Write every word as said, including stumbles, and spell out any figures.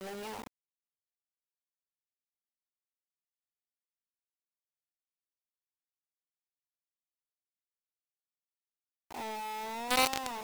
เลยอะอ๋อ